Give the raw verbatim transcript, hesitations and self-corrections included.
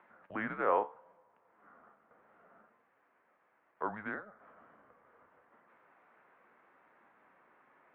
Laid it out. Are we there?